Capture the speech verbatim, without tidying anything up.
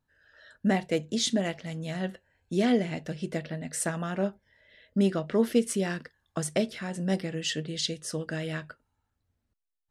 Mert egy ismeretlen nyelv jel lehet a hitetlenek számára, míg a proféciák az egyház megerősödését szolgálják.